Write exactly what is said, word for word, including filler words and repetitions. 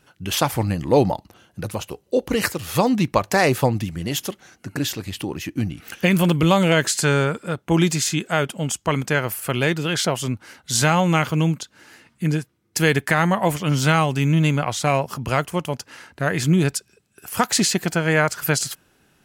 de Savornin Lohman. En dat was de oprichter van die partij van die minister, de Christelijk Historische Unie. Een van de belangrijkste uh, politici uit ons parlementaire verleden. Er is zelfs een zaal naar genoemd in de Tweede Kamer. Overigens een zaal die nu niet meer als zaal gebruikt wordt. Want daar is nu het fractiesecretariaat gevestigd.